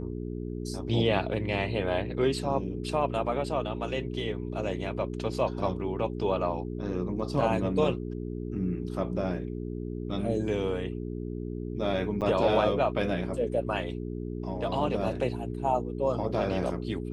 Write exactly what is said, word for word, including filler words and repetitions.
ครับผมพี่อ่ะเป็นไงเห็นไหมเอ้ยชอบอืมชอบนะบ้าก็ชอบนะมาเล่นเกมอะไรเงี้ยแบบทดสอบครับความรู้รอบตัวเราเออผมก็ชอได้คุณต้นบเหมือนกันแบบอืมครับได้นั้นได้เลยได้คุณบาสเดี๋ยวจะเอาไว้แบบไปไหนครับเจอกันใหม่อ๋อเดี๋ยวอ้อเดี๋ได้ยวบัสไปทานข้าวคุณต้นอ๋อได้พอดีได้ครับแบบหิว